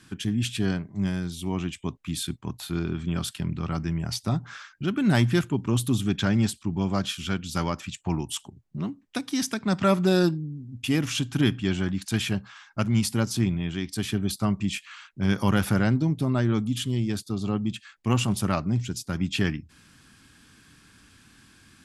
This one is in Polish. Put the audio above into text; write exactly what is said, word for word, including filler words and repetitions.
rzeczywiście złożyć podpisy pod wnioskiem do Rady Miasta, żeby najpierw po prostu zwyczajnie spróbować rzecz załatwić po ludzku. No, taki jest tak naprawdę pierwszy tryb, jeżeli chce się administracyjny, jeżeli chce się wystąpić o referendum, to najlogiczniej jest to zrobić prosząc radnych, przedstawicieli